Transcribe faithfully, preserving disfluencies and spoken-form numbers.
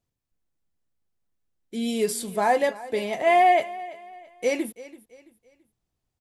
Isso, vale a pena. É, ele